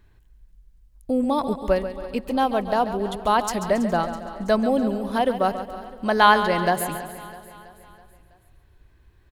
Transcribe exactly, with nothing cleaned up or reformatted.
ਉਮਾ ਉੱਪਰ ਇਤਨਾ ਵੱਡਾ ਬੋਝ ਪਾ ਛੱਡਣ ਦਾ ਦੱਮੋਂ ਨੂੰ ਹਰ ਵਕਤ ਮਲਾਲ ਰਹਿੰਦਾ ਸੀ.